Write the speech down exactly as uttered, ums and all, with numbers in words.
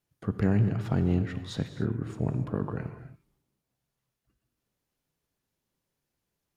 preparing a financial sector reform program.